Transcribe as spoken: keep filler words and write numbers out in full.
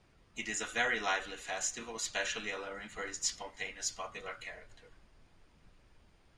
It is a very lively festival, especially alluring for its spontaneous popular character.